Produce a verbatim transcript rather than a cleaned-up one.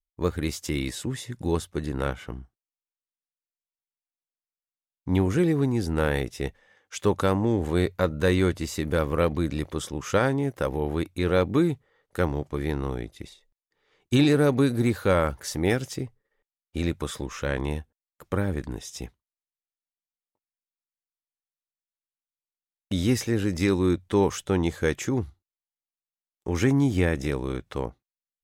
во Христе Иисусе Господе нашим. Неужели вы не знаете, что кому вы отдаете себя в рабы для послушания, того вы и рабы, кому повинуетесь? Или рабы греха к смерти, или послушания к праведности? Если же делаю то, что не хочу, уже не я делаю то,